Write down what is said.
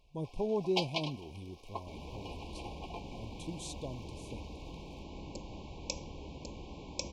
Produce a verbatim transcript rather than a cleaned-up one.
"My poor dear Handel," he replied, holding his head. "I'm too stunned to think."